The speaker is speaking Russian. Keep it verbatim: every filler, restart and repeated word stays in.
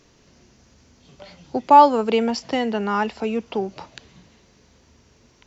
упал во время стенда на альфа youtube